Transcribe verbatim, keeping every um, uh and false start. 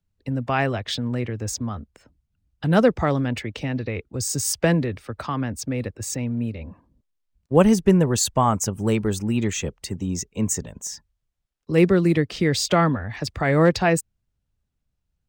in the by-election later this month. Another parliamentary candidate was suspended for comments made at the same meeting. What has been the response of Labour's leadership to these incidents? Labour leader Keir Starmer has prioritized